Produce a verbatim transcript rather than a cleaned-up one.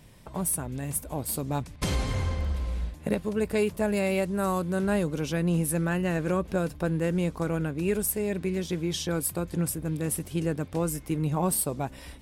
osamnaest osoba. Republika Italija je jedna od najugroženijih zemalja Evrope od pandemije koronavirusa jer bilježi više od sto sedamdeset hiljada pozitivnih osoba